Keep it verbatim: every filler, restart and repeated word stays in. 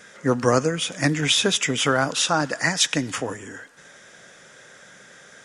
Your brothers and your sisters are outside asking for you.